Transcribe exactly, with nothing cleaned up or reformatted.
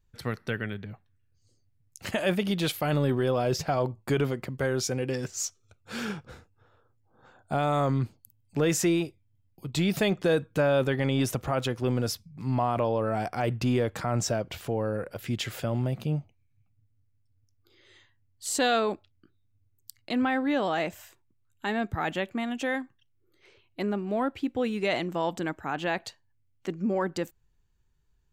That's what they're going to do. I think he just finally realized how good of a comparison it is. um, Lacey, do you think that uh, they're going to use the Project Luminous model or idea concept for a future filmmaking? So, in my real life, I'm a project manager, and the more people you get involved in a project, the more difficult